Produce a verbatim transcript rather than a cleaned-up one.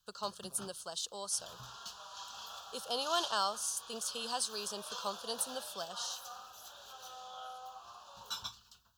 for confidence in the flesh also. If anyone else thinks he has reason for confidence in the flesh,